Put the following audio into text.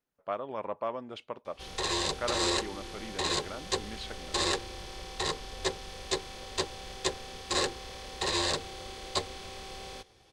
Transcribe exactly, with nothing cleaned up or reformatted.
El pare l'arrapava en despertar-se, però encara patia una ferida més gran i més sagnant.